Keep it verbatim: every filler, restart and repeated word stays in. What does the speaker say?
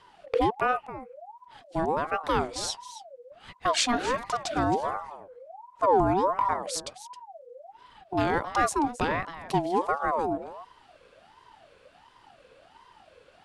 People, you'll never guess. I shall have to tell you. The Morning Post. Now doesn't that give you the room?